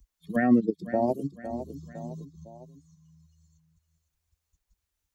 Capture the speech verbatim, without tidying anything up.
It's rounded at the bottom, bottom, bottom, bottom.